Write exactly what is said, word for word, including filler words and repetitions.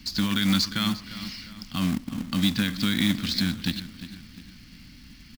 festivaly dneska a, a víte, jak to je i prostě teď